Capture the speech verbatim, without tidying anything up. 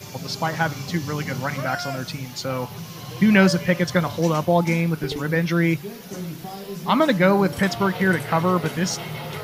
despite having two really good running backs on their team. So who knows if Pickett's going to hold up all game with this rib injury. I'm going to go with Pittsburgh here to cover, but this